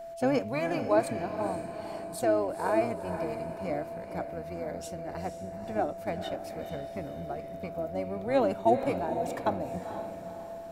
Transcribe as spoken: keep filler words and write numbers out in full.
So it really wasn't a home. So I had been dating Pierre for a couple of years, and I had developed friendships with her, you know, like people, and they were really hoping I was coming.